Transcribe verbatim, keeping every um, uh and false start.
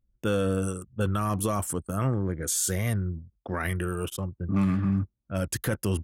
the the knobs off with, I don't know, like a sand grinder or something, mm-hmm. uh, to cut those